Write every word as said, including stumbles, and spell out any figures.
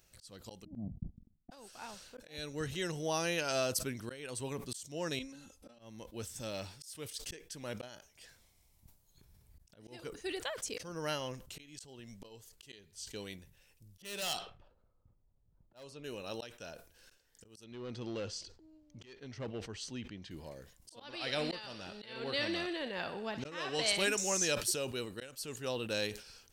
So I called the... Oh, wow. And we're here in Hawaii. Uh, it's been great. I was woken up this morning um, with a swift kick to my back. I woke who, up, who did that to you? Turn around. Katie's holding both kids going, get up. That was a new one. I like that. It was a new one to the list. Get in trouble for sleeping too hard. So well, I, mean, I gotta no, work on that. No, no, no, that. no, no. What no, happened? No, we'll explain it more in the episode. We have a great episode for y'all today.